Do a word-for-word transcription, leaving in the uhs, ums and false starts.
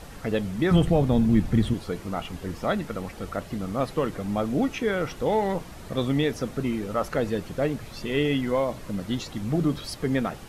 Хотя, безусловно, он будет присутствовать в нашем повествовании, потому что картина настолько могучая, что, разумеется, при рассказе о «Титанике» все ее автоматически будут вспоминать.